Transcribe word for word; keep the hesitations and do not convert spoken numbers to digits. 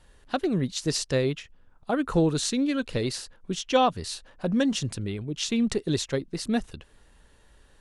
Having reached this stage, I recalled a singular case which Jarvis had mentioned to me and which seemed to illustrate this method.